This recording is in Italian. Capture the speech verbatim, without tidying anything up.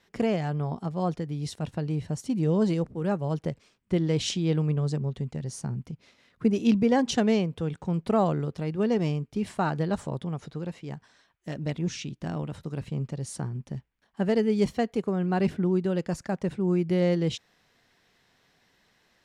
creano a volte degli sfarfalli fastidiosi oppure a volte delle scie luminose molto interessanti. Quindi il bilanciamento, il controllo tra i due elementi fa della foto una fotografia eh, ben riuscita o una fotografia interessante. Avere degli effetti come il mare fluido, le cascate fluide, le